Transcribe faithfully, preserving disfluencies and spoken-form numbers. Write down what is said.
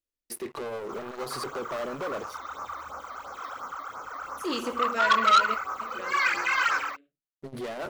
el negocio se puede pagar en dólares. Sí, se puede pagar en dólares. Ya,